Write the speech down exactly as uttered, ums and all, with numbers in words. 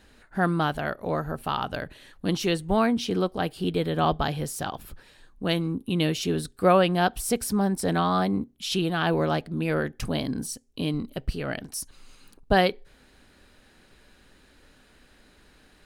her mother or her father. When she was born, she looked like he did it all by himself. When, you know, she was growing up, six months and on, she and I were like mirrored twins in appearance. But